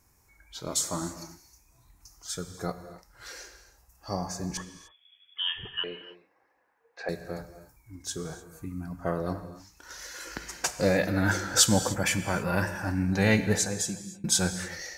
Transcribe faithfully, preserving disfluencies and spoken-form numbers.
So that's fine. So we've got half inch taper into a female parallel, uh, and then a small compression pipe there, and they ate this A C condenser